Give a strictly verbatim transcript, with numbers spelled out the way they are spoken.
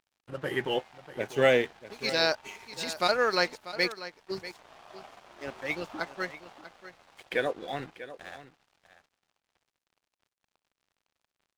Debatable. That's right. That's he's right. A, is he better like make like make in a bagel factory? Get up one. Get up one.